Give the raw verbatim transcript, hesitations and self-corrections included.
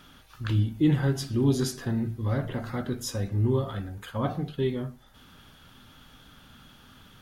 Die inhaltslosesten Wahlplakate zeigen nur einen Krawattenträger.